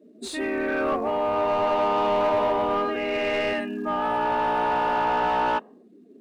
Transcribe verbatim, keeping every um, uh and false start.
to hold in mind.